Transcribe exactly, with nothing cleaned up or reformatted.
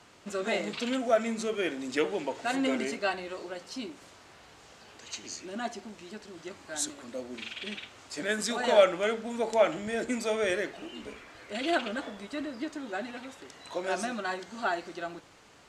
Nzobere. Utumirwa n'inzobere ni ngiye ugomba kuvuga. Kandi n'indi kiganiro urakizi. Ndakizi. Na naki kubwiye icyo turi ugiye kuganira. Sekunda buri. Kinenzi uko abantu bari bwumva ko abantu miye nk'inzobere kumbe. Yaje ntabwo nakubwiye icyo turi kuganira hose. Kameme munabiguhaye kugira ngo